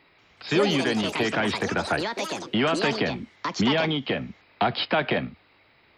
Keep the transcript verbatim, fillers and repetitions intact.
強い揺れに警戒してください。岩手県、宮城県、秋田県、